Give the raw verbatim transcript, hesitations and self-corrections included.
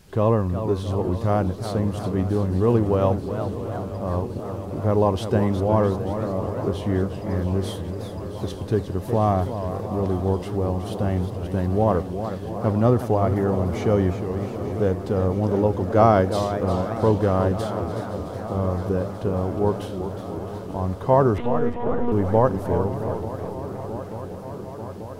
color, and this is what we tried, and it seems to be doing really well. Uh, we've had a lot of stained water uh, this year, and this this particular fly really works well in stained, stained water. I have another fly here I want to show you that uh, one of the local guides, uh, pro guides, uh, that uh, works on Carter's Louis Barton field.